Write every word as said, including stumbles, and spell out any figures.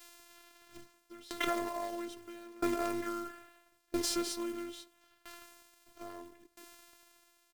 there's kind of always been an under in Sicily. There's um,